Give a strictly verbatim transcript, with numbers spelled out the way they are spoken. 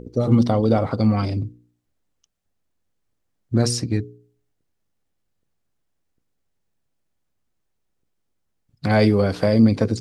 بتبقى متعودة على حاجة معينة. بس كده. ايوه فاهم انت.